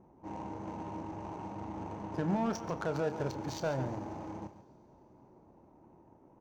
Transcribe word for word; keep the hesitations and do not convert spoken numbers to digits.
Ты можешь показать расписание?